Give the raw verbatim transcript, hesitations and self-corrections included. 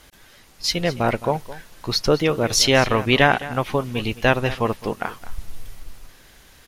Sin embargo, Custodio García Rovira no fue un militar de fortuna.